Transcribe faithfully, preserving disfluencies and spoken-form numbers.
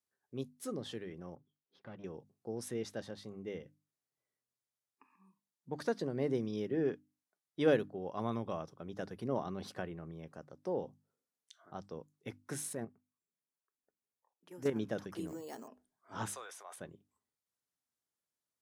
みっつの種類の光を合成した写真で、僕たちの目で見えるいわゆるこう天の川とか見た時のあの光の見え方と、あと X 線で見た時の、あ、そうです、まさに